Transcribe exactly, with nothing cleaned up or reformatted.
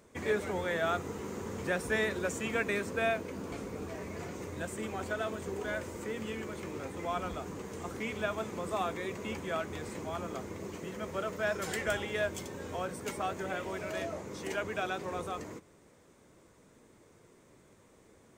Test हो गए यार, जैसे लस्सी का टेस्ट है, लस्सी माशाल्लाह मशहूर है, सेम ये भी मशहूर है। सुभान अल्लाह, आखिर लेवल मज़ा आ गया, ठीक यार टेस्ट, सुभान अल्लाह। बीच में बर्फ़ है, रबड़ी डाली है और इसके साथ जो है वो इन्होंने शीरा भी डाला है थोड़ा सा।